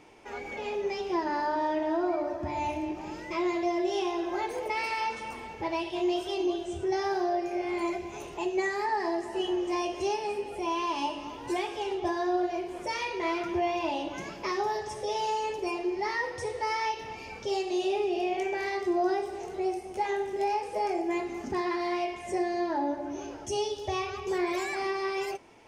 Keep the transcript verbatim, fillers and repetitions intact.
And my heart open. I'm only a one man, but I can make an explosion. And all those things I didn't say, wreck and bone inside my brain. I will scream them loud tonight. Can you hear my voice? This time this is my fight song. Take back my life.